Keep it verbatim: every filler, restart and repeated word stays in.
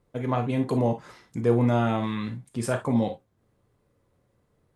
que más bien como de una, mm, quizás como